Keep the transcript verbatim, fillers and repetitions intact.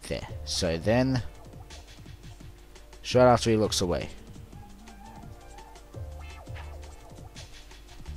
There. So then, straight after he looks away.